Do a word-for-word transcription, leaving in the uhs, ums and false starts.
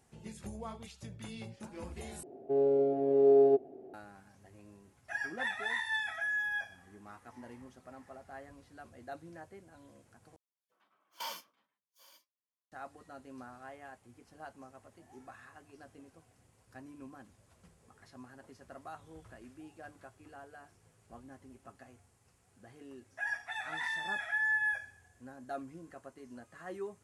is who I wish to be. No, this uh, naging tulad ko, uh, yumakap na rin mo sa panampalatayang Islam, ay damhin natin ang katotohanan. Sa abot natin makakaya at higit sa lahat mga kapatid, ibahagi natin ito kanino man. Makasamahan natin sa trabaho, kaibigan, kakilala, huwag natin ipagkait. Dahil ang sarap na damhin kapatid na tayo